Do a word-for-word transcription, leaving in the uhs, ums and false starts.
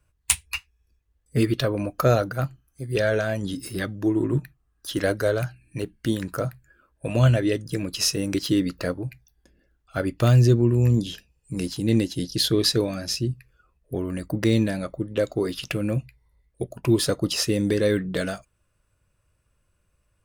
Ebitabo mukaaga ebya langi eya bbululu, kiragala ne ppinka omwana by'aggye mu kisenge ky'ebitabo, abipanze bulungi ng'ekinene kye kisoose wansi, olwo ne kugenda nga kuddako ekitono okutuusa ku kisemberayo ddala.